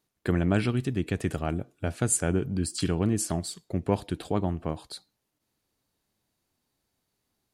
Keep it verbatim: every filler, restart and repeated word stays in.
Comme la majorité des cathédrales, la façade, de style Renaissance, comporte trois grandes portes.